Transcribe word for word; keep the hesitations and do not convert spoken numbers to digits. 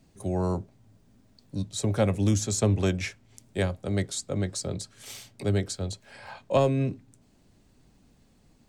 or some kind of loose assemblage. Yeah, that makes that makes sense. That makes sense. Um,